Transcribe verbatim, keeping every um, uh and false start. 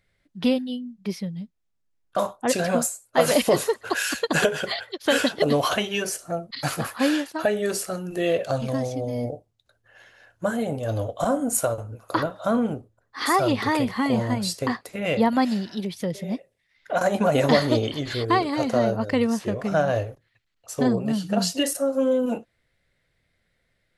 芸人ですよね。あ、あれ違う。違います。あ、あの、そう、それだ。あの、俳優さん、俳優さん。俳優さんで、あ東で。の、前にあの、アンさんかあ、なアンはいさんと結はいはいはい。婚してあ、て、山にいる人ですね。で、あ、今山にいはいるはいはい。方わかりますなんですよ。わかります。はい。そう。で、うんうんうん。東出さん